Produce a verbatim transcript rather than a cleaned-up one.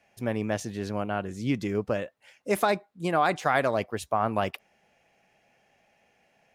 as many messages and whatnot as you do, but if I, you know, I try to like respond like